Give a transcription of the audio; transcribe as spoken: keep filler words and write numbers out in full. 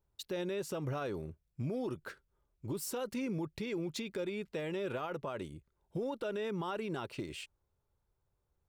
તેને સંભળાયું, મૂર્ખ! ગુસ્સાથી મુઠ્ઠી ઊંચી કરી તેણે રાડ પાડી, હું તને મારી નાખીશ.